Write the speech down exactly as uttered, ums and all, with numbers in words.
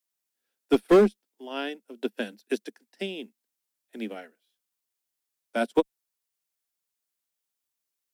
The first line of defense is to contain any virus. That's what